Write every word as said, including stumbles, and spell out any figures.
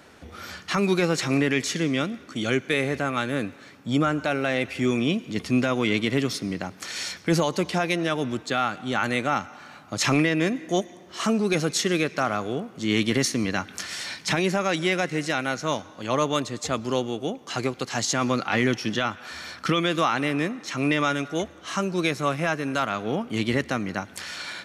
한국에서 장례를 치르면 그 십 배에 해당하는 이만 달러의 비용이 이제 든다고 얘기를 해줬습니다. 그래서 어떻게 하겠냐고 묻자 이 아내가 장례는 꼭 한국에서 치르겠다라고 이제 얘기를 했습니다. 장의사가 이해가 되지 않아서 여러 번 재차 물어보고 가격도 다시 한번 알려주자 그럼에도 아내는 장례만은 꼭 한국에서 해야 된다라고 얘기를 했답니다.